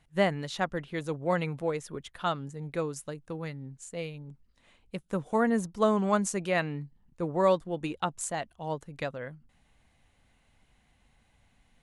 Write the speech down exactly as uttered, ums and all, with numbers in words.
Then the shepherd hears a warning voice which comes and goes like the wind, saying, "If the horn is blown once again, the world will be upset altogether."